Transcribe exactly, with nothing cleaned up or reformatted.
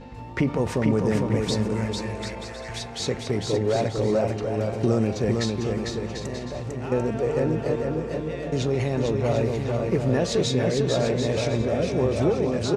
People from people within, from within. Sick people, sick radical left, left, lunatics, lunatics. And easily handled by, if necessary, by national guard, or if really necessary.